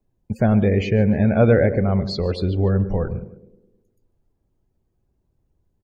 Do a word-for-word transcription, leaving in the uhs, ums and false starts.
Foundation and other economic sources were important.